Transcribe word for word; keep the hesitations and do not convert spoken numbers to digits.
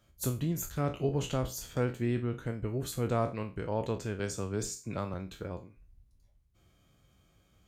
Zum Dienstgrad Oberstabsfeldwebel können Berufssoldaten und beorderte Reservisten ernannt werden.